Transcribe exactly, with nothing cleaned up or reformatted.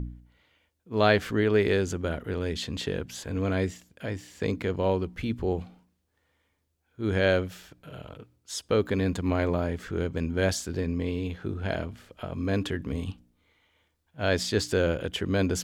life really is about relationships. And when I th- I think of all the people who have uh, spoken into my life, who have invested in me, who have uh, mentored me, uh, it's just a, a tremendous